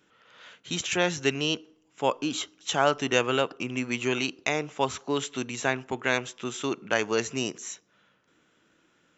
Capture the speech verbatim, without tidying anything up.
he stressed the need for each child to develop individually and for schools to design programmes to suit diverse needs